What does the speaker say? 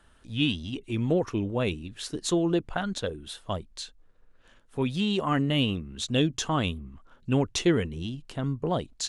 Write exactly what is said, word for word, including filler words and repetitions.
Ye immortal waves that saw Lepanto's fight. For ye are names no time nor tyranny can blight.